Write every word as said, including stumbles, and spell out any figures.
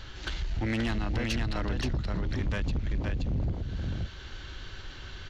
У меня на даче второй друг, второй предатель, предатель.